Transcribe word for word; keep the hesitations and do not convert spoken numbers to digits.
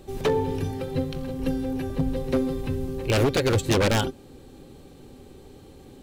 La ruta que los llevará